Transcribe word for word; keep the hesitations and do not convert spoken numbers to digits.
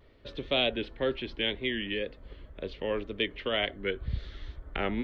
justified this purchase down here yet as far as the big track, but I'm